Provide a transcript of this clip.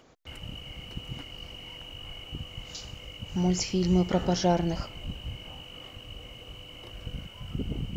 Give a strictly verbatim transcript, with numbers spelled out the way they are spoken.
мультфильмы про пожарных